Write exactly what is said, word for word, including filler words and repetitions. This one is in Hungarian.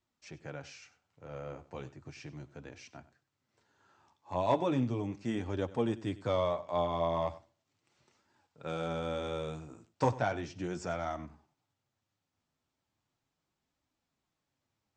sikeres politikusi működésnek. Ha abból indulunk ki, hogy a politika a ö, totális győzelem